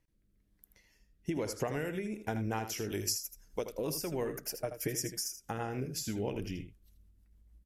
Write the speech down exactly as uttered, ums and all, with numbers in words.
He was primarily a naturalist, but also worked at physics and zoology.